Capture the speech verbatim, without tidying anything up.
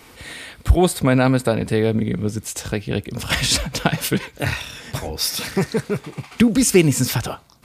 Prost, mein Name ist Daniel Täger, mir gegenüber sitzt Recki Reck im Freistaat Eifel. Prost. Du bist wenigstens Vater.